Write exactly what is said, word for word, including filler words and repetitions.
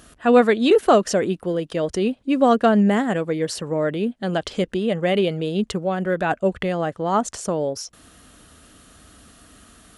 However, you folks are equally guilty. You've all gone mad over your sorority and left Hippie and Reddy and me to wander about Oakdale like lost souls.